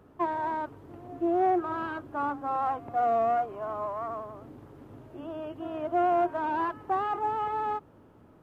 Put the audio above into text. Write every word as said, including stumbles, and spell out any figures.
힘없어서요 이 길을 갔다라